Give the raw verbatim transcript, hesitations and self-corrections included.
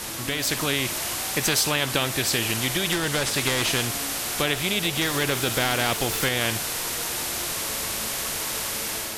Basically, it's a slam dunk decision. You do your investigation, but if you need to get rid of the bad Apple fan,